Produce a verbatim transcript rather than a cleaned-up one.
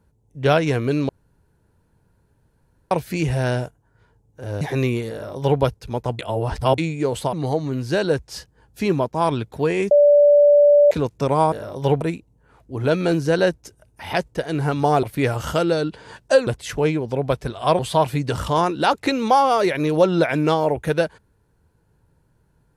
جاية من فيها يعني ضربت مطب أو هتابية وصامهم نزلت في مطار الكويت كل اضطرار ضربري، ولما نزلت حتى انها مال فيها خلل قلت شوي وضربت الارض وصار في دخان، لكن ما يعني ولع النار وكذا.